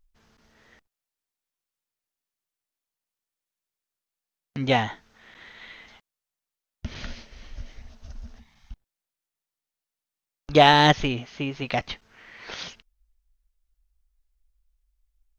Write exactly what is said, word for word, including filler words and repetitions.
Ya. Ya, sí, sí, sí, cacho.